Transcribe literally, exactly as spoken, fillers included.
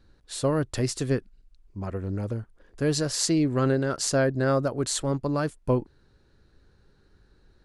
"Sorra taste of it," muttered another. "There's a sea running outside now that would swamp a lifeboat."